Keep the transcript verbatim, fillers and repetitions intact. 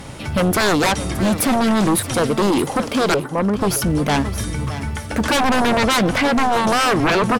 현재 약 이천 명의 노숙자들이 호텔에 머물고 있습니다. 북한으로 넘어간 탈북민의 외부